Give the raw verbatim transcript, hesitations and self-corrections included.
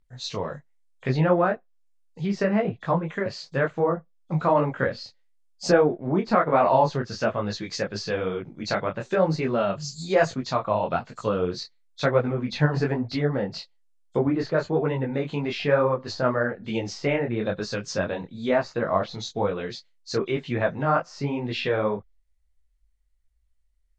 store. Because you know what? He said, hey, call me Chris. Therefore, I'm calling him Chris. So we talk about all sorts of stuff on this week's episode. We talk about the films he loves. Yes, we talk all about the clothes. We talk about the movie Terms of Endearment. But we discuss what went into making the show of the summer, the insanity of episode seven. Yes, there are some spoilers. So if you have not seen the show,